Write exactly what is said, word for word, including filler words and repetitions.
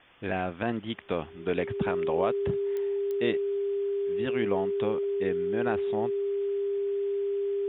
La vindicte de l'extrême droite est virulente et menaçante.